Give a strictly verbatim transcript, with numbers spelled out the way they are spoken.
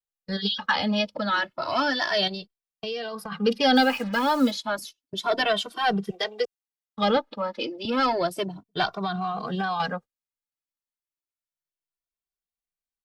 الحق ان هي تكون عارفة. اه لا يعني هي لو صاحبتي وانا بحبها مش هش... مش هقدر اشوفها بتتدبس غلط وهتأذيها واسيبها، لا طبعا هقول لها واعرفها.